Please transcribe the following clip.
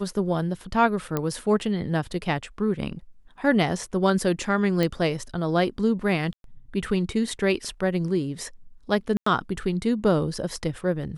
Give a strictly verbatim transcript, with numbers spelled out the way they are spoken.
was the one the photographer was fortunate enough to catch brooding. Her nest, the one so charmingly placed on a light blue branch between two straight spreading leaves, like the knot between two bows of stiff ribbon.